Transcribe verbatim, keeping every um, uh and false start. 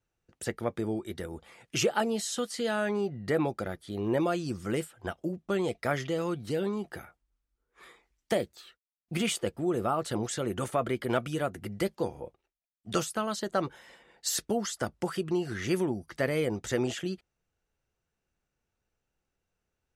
překvapivou ideu, že ani sociální demokrati nemají vliv na úplně každého dělníka. Teď, když jste kvůli válce museli do fabrik nabírat kdekoho, dostala se tam spousta pochybných živlů, které jen přemýšlí,